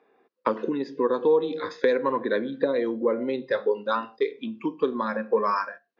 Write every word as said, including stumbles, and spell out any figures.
Alcuni esploratori affermano che la vita è ugualmente abbondante in tutto il mare polare.